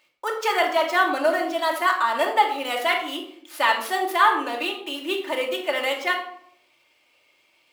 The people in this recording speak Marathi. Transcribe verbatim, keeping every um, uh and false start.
उच्च दर्जाच्या मनोरंजनाचा आनंद घेण्यासाठी सॅमसंगचा नवीन टीव्ही खरेदी करण्याच्या